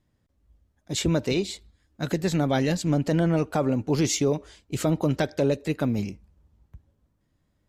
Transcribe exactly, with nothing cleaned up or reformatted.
Així mateix, aquestes navalles mantenen el cable en posició i fan contacte elèctric amb ell.